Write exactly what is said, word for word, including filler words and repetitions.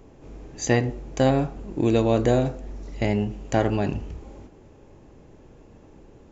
Santha Uyyalawada and Tharman